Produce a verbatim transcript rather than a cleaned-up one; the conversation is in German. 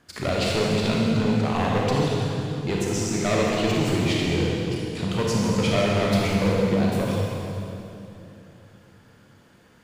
gleichförmig dann gearbeitet. Jetzt ist es egal, auf welcher Stufe ich stehe. Ich kann trotzdem Unterscheidung haben zwischen Leuten, die einfach